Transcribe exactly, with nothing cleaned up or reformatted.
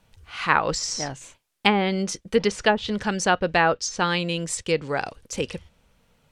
house. Yes. And the discussion comes up about signing Skid Row. Take it